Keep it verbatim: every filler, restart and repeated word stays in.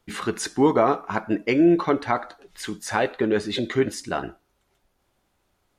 Fritz Burger hatten engen Kontakt zu zeitgenössischen Künstlern.